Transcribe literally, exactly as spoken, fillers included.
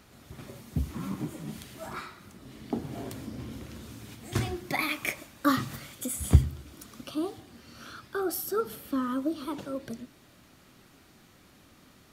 I'm back. Oh, just okay. Oh, so far we have opened